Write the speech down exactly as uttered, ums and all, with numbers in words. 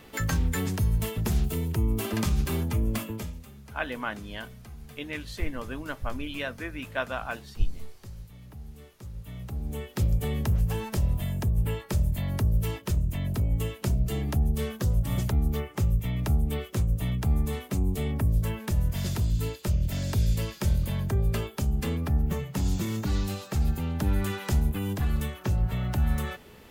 Alemania, en el seno de una familia dedicada al cine.